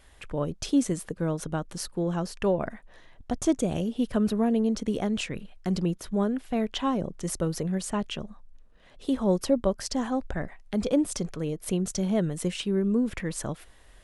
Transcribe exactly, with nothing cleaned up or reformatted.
Boy teases the girls about the schoolhouse door, but today he comes running into the entry and meets one fair child disposing her satchel. He holds her books to help her, and instantly it seems to him as if she removed herself